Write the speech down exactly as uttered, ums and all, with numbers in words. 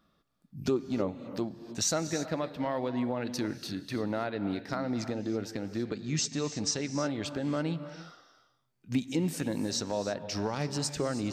the, you know, the, the sun's going to come up tomorrow whether you want it to, to, to or not, and the economy's going to do what it's going to do, but you still can save money or spend money. The infiniteness of all that drives us to our knees.